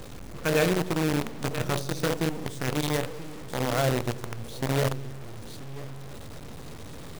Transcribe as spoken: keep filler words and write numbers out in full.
قد علمت من متخصصة أسرية ومعالجة نفسية